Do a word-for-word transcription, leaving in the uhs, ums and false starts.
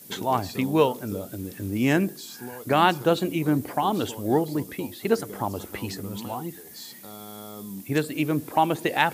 his life. He will in the, in the, in the end. God doesn't even promise worldly peace. He doesn't promise peace in his life. He doesn't even promise the absence